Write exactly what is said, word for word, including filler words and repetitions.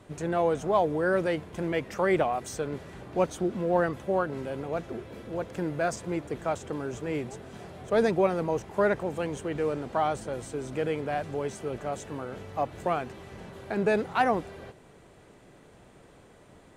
To know as well where they can make trade-offs and what's more important and what, what can best meet the customer's needs. So I think one of the most critical things we do in the process is getting that voice of the customer up front. And then I don't